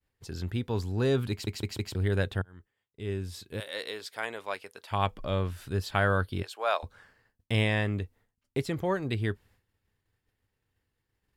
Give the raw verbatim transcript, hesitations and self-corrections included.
and people's lived experience, you'll hear that term, is is kind of like at the top of this hierarchy as well. And it's important to hear